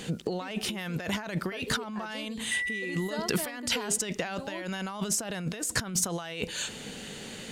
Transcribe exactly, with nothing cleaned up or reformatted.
like him that had a great combine. He looked fantastic out there, and then all of a sudden this comes to light.